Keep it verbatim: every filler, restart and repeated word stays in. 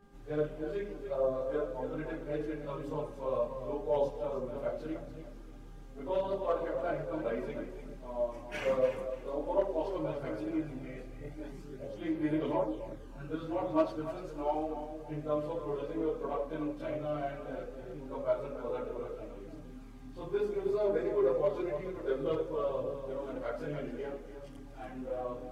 They are using uh, their competitive edge in terms of uh, low cost uh, manufacturing. Because of per capita income rising, uh, the, the overall cost of manufacturing is, is actually increasing a lot, and there is not much difference now in terms of producing a product in China and uh, in comparison to other developed countries. So this gives a very good opportunity to develop uh, you know, manufacturing in India, and uh,